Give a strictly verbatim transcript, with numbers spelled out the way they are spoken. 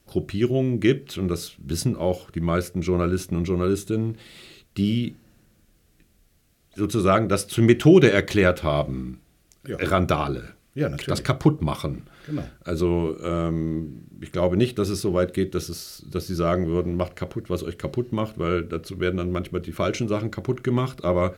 Gruppierungen gibt, und das wissen auch die meisten Journalisten und Journalistinnen, die sozusagen das zur Methode erklärt haben, ja. Randale, ja, natürlich. Das Kaputtmachen. Genau. Also ähm, ich glaube nicht, dass es so weit geht, dass, es, dass sie sagen würden, macht kaputt, was euch kaputt macht, weil dazu werden dann manchmal die falschen Sachen kaputt gemacht, aber